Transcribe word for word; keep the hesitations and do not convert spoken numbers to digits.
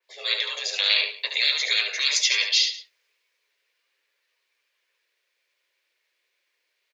for my daughters and I, I think I have to go to Christchurch.